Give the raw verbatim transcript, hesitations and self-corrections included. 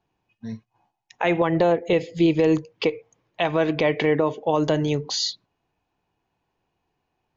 I wonder if we will get, ever get rid of all the nukes.